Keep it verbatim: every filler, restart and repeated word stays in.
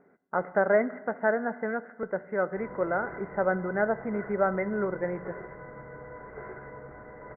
Els terrenys passaren a ser una explotació agrícola i s'abandonà definitivament l'organització.